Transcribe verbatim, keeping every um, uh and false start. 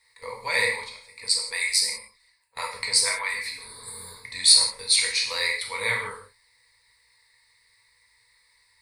go away, which I think is amazing, uh, because that way if you do something, stretch your legs, whatever,